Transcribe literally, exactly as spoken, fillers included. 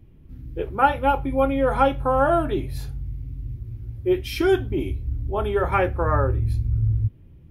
It might not be one of your high priorities. It should be one of your high priorities.